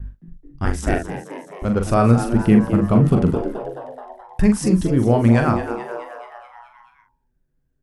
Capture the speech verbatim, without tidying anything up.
I said, when the silence became uncomfortable. Things seemed to be warming up.